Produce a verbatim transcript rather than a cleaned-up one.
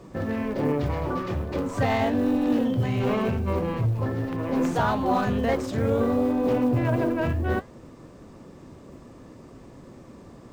Send me someone that's true.